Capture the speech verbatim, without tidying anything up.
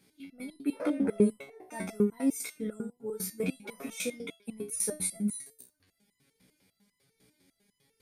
Many people believe that the wise law was very deficient in its substance.